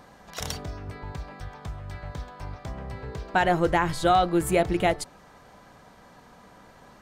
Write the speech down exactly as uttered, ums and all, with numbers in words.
Para rodar jogos e aplicativos.